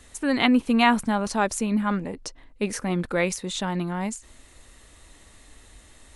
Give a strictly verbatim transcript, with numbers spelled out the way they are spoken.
than anything else now that I've seen Hamlet," exclaimed Grace with shining eyes.